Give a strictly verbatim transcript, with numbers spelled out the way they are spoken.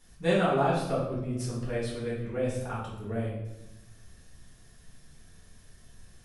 Then our livestock would need some place where they could rest out of the rain.